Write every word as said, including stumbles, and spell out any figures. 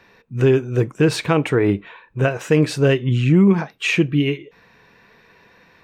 the, the this country that thinks that you should be